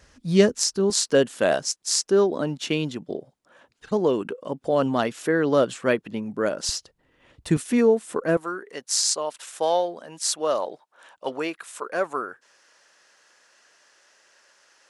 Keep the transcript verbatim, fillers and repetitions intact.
yet still steadfast, still unchangeable, pillowed upon my fair love's ripening breast, to feel forever its soft fall and swell, awake forever